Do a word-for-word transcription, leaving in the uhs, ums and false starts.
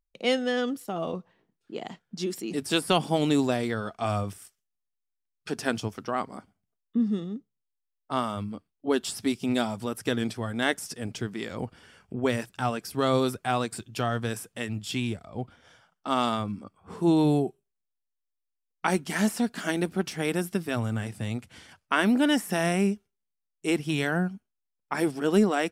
in them. So yeah, juicy. It's just a whole new layer of potential for drama. Mm-hmm. Um, which, speaking of, let's get into our next interview with Alex Rose, Alex Jarvis, and Gio, um, who I guess are kind of portrayed as the villain, I think. I'm going to say it here. I really like